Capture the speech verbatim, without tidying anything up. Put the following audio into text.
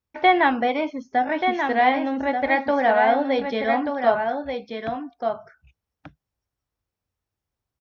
En Amberes está registrada en un retrato grabado de Jerome Cock.